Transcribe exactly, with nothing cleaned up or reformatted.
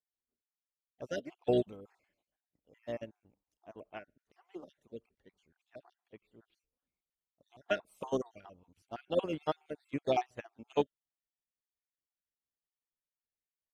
As I get older, and I, I, I really like to look at pictures. I like pictures. I like photo albums. I know the young ones, you guys have no